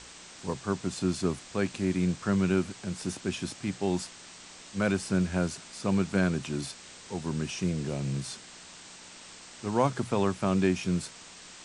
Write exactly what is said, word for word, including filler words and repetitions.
For purposes of placating primitive and suspicious peoples, medicine has some advantages over machine guns. The Rockefeller Foundation's